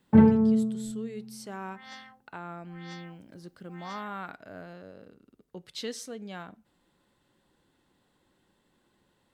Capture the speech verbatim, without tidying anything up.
які стосуються, зокрема, обчислення